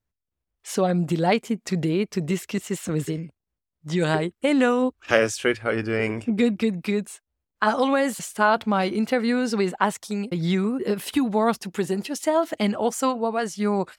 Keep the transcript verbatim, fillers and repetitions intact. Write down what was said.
So I'm delighted today to discuss this with him. Juraj, hello. Hi, Astrid. How are you doing? Good, good, good. I always start my interviews with asking you a few words to present yourself, and also what was your